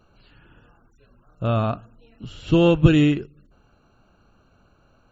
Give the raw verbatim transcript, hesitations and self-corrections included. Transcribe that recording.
Ah, sobre